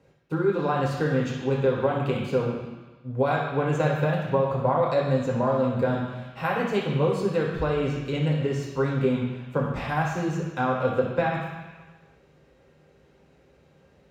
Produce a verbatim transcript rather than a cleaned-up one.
through the line of scrimmage with their run game. So what what does that affect? Well, Kavaro Edmonds and Marlon Gunn had to take most of their plays in this spring game from passes out of the back